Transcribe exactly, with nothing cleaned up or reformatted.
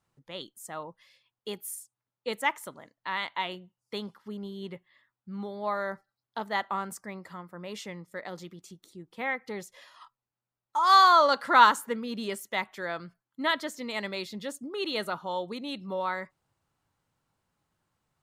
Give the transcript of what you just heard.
debate. So it's it's excellent. I, I think we need more of that on-screen confirmation for L G B T Q characters all across the media spectrum, not just in animation, just media as a whole. We need more.